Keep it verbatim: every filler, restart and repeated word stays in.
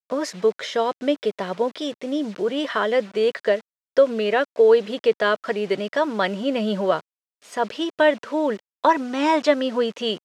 उस बुकशॉप में किताबों की इतनी बुरी हालत देखकर तो मेरा कोई भी किताब खरीदने का मन ही नहीं हुआ। सभी पर धूल और मैल जमी हुई थी।